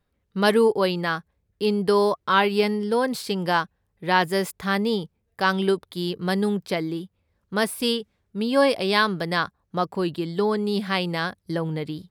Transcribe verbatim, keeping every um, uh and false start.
ꯃꯔꯨꯑꯣꯏꯅ Indo Aryan ꯂꯣꯟꯁꯤꯡꯒ Rajasthani ꯀꯥꯡꯂꯨꯞꯀꯤ ꯃꯅꯨꯡ ꯆꯜꯂꯤ, ꯃꯁꯤ ꯃꯤꯑꯣꯏ ꯑꯌꯥꯝꯕꯅ ꯃꯈꯣꯏꯒꯤ ꯂꯣꯟꯅꯤ ꯍꯥꯏꯅ ꯂꯧꯅꯔꯤ꯫